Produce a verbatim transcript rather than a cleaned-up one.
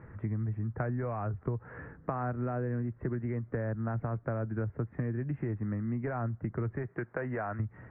che invece in taglio alto parla delle notizie politiche interne, salta la detassazione tredicesima, i migranti, Crosetto e Tajani